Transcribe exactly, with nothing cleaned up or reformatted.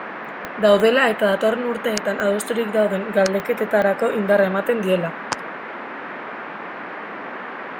Daudela eta datorren urteetan adosturik dauden galdeketetarako indarra ematen diela.